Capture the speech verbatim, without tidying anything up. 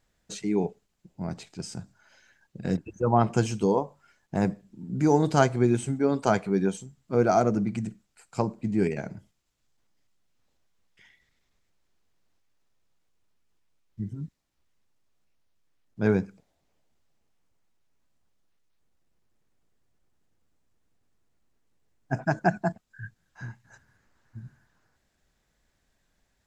şeyi o, o açıkçası. E, dezavantajı da o. Yani bir onu takip ediyorsun, bir onu takip ediyorsun. Öyle arada bir gidip kalıp gidiyor yani. Hı hı. Evet.